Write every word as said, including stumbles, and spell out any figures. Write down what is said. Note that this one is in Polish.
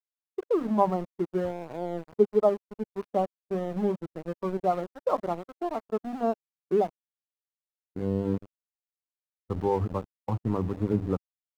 to jest moment, kiedy wybierałeś wypuszczać muzykę, że powiedziałeś, no dobra, no to teraz robimy lepiej. To było chyba osiem albo dziewięć lat